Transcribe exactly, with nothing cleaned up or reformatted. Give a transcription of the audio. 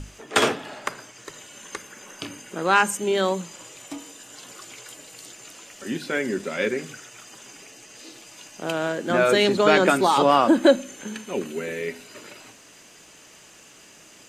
My last meal. Are you saying you're dieting? Uh, no, no, I'm saying I'm going on, on slop. slop. No way.